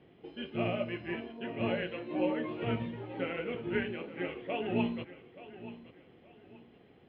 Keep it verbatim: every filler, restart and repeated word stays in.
Si sami visti cae da cuore in sé, che lo sveglia per scialonga.